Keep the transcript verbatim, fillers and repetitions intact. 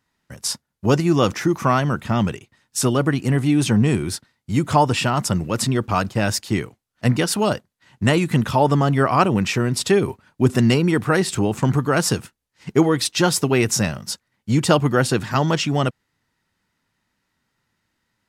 Whether you love true crime or comedy, celebrity interviews or news, you call the shots on what's in your podcast queue. And guess what? Now you can call them on your auto insurance too with the Name Your Price tool from Progressive. It works just the way it sounds. You tell Progressive how much you want to